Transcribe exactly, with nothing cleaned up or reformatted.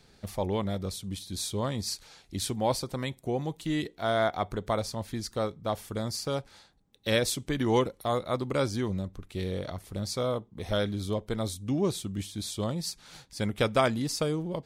falou, né, das substituições, isso mostra também como que a, a preparação física da França é superior à, à do Brasil, né? Porque a França realizou apenas duas substituições, sendo que a Dali saiu